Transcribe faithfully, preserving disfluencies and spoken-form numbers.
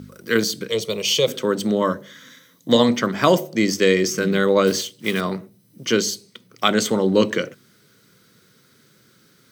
there's there's been a shift towards more long-term health these days than there was, you know, just I just want to look good.